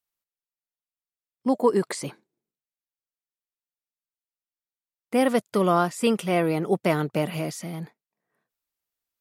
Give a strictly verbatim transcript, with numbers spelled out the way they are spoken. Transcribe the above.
Luku yksi. Tervetuloa Sinclairien upeaan perheeseen.